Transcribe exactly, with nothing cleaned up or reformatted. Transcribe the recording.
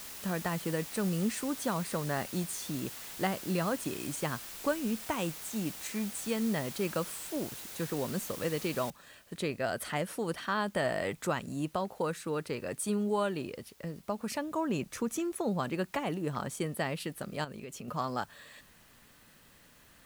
套尔大学的郑明书教授呢，一起来了解一下关于代际之间的这个富，就是我们所谓的这种这个财富它的转移，包括说这个金窝里呃，包括山沟里出金凤凰这个概率哈，现在是怎么样的一个情况了。